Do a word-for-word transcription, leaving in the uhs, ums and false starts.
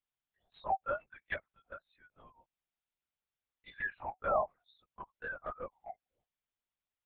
une centaine de gardes nationaux et les gendarmes se portèrent à leur rencontre.